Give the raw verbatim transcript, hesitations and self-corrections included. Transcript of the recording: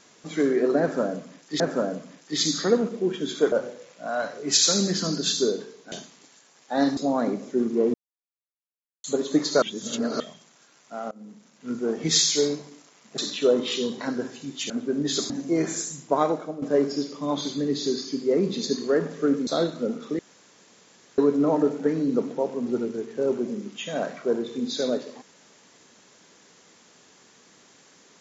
through eleven, this incredible portion of Scripture uh, is so misunderstood and applied through the ages. But it speaks about um, the history, the situation, and the future. And if Bible commentators, pastors, ministers through the ages had read through these over them clearly, there would not have been the problems that have occurred within the church, where there's been so much